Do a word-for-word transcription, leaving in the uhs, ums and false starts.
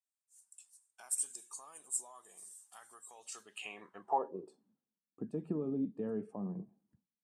After the decline of logging, agriculture became important, particularly dairy farming.